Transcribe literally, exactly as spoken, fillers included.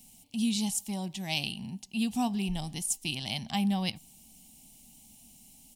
you just feel drained. You probably know this feeling. I know it.